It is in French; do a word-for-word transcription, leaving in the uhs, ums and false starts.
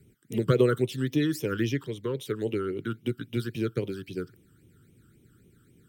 non pas dans la continuité, c'est un léger crossboard seulement de, de, de deux épisodes par deux épisodes.